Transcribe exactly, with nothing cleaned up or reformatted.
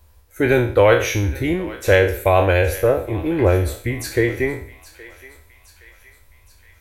Für den deutschen Teamzeitfahrmeister im Inline-Speedskating